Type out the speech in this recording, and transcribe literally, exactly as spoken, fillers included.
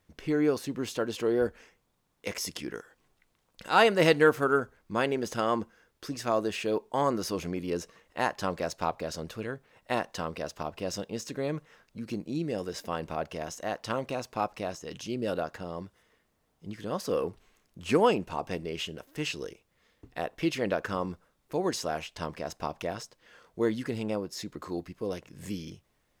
Imperial Super Star Destroyer Executor. I am the head nerf herder. My name is Tom. Please follow this show on the social medias at TomcastPopcast on Twitter, at TomcastPopcast on Instagram. You can email this fine podcast at TomcastPopcast at gmail dot com. And you can also join Pophead Nation officially at patreon.com forward slash TomcastPopcast, where you can hang out with super cool people like the